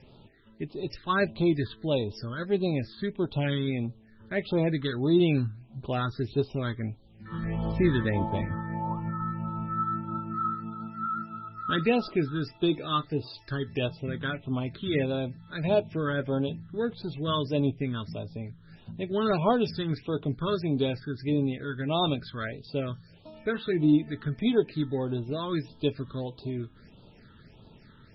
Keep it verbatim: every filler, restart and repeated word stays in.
it's it's five K display, so everything is super tiny, and I actually had to get reading glasses just so I can see the dang thing. My desk is this big office-type desk that I got from IKEA that I've, I've had forever, and it works as well as anything else, I think. I think one of the hardest things for a composing desk is getting the ergonomics right. So, especially the, the computer keyboard is always difficult to